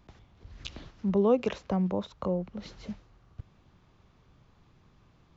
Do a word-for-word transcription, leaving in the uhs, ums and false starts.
блогер с тамбовской области